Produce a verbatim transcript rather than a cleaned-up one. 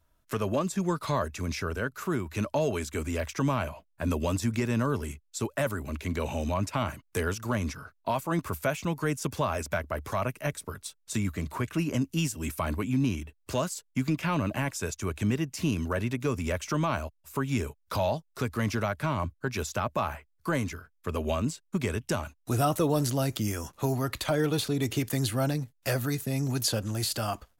For the ones who work hard to ensure their crew can always go the extra mile, and the ones who get in early so everyone can go home on time, there's Grainger, offering professional-grade supplies backed by product experts so you can quickly and easily find what you need. Plus, you can count on access to a committed team ready to go the extra mile for you. Call, click Grainger dot com, or just stop by. Grainger, for the ones who get it done. Without the ones like you, who work tirelessly to keep things running, everything would suddenly stop.